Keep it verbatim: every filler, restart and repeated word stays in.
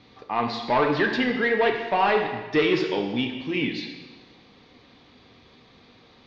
On Spartans, your team green and white five days a week, please.